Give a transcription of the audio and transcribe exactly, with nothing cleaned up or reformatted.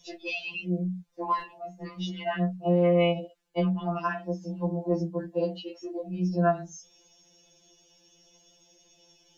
de quem trabalha bastante, né? É, é uma marca, assim, como uma coisa importante, que você tem visto nas